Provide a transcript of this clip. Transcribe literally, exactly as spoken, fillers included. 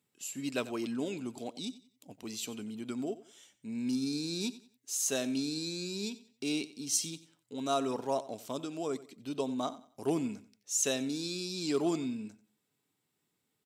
suivi de la voyelle longue, le grand I, en position de milieu de mot. Mi, sami. Et ici, on a le ra en fin de mot avec deux damma. Run, samirun.